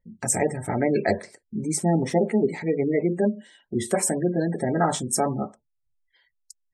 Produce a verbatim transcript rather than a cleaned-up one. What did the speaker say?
اساعدها في اعمال الاكل، دي اسمها مشاركه، ودي حاجه جميله جدا ويستحسن جدا ان انت تعملها عشان تساعد بعض.